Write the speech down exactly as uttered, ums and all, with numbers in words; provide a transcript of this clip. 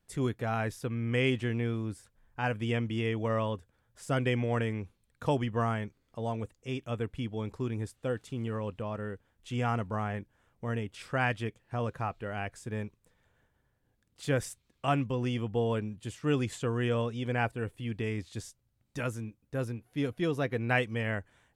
to it, guys. Some major news out of the N B A world. Sunday morning, Kobe Bryant, along with eight other people, including his thirteen-year-old daughter, Gianna Bryant, were in a tragic helicopter accident. Just unbelievable and just really surreal. Even after a few days, just doesn't doesn't feel feels like a nightmare